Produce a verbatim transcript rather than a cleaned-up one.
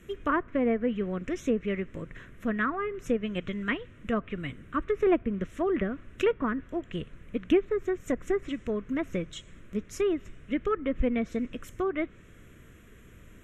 path wherever you want to save your report. For now, I am saving it in my document. After selecting the folder, click on OK. It gives us a success report message which says report definition exported